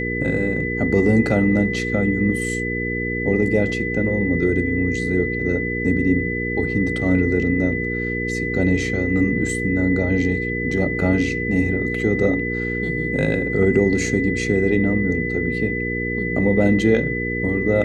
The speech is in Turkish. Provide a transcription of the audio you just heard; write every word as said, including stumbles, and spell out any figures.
Ee, balığın karnından çıkan Yunus orada gerçekten olmadı. Öyle bir mucize yok. Ya da ne bileyim o Hindu tanrılarından işte Ganesha'nın üstünden Ganj, Ganj nehri akıyor da hı hı. E, öyle oluşuyor gibi şeylere inanmıyorum tabii ki. Hı hı. Ama bence orada